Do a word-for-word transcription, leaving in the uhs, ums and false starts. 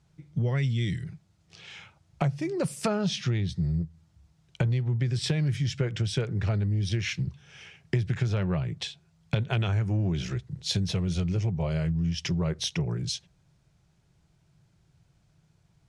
Why you? I think the first reason, and it would be the same if you spoke to a certain kind of musician, is because I write. And, and I have always written. Since I was a little boy, I used to write stories.